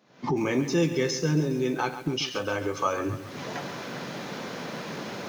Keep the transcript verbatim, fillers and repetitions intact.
Dokumente gestern in den Aktenschredder gefallen.